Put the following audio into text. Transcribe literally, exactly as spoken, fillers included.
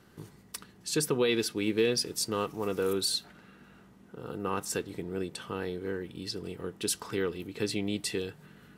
It's just the way this weave is. It's not one of those uh, knots that you can really tie very easily or just clearly, because you need to